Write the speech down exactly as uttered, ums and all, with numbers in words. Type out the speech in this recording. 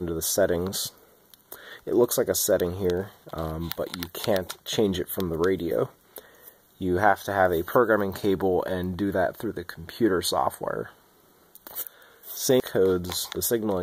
Under the settings, it looks like a setting here, um, but you can't change it from the radio. You have to have a programming cable and do that through the computer software. Same codes, the signaling